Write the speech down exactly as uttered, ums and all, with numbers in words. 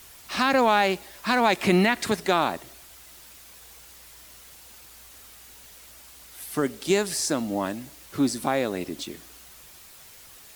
How do I, how do I connect with God? Forgive someone who's violated you.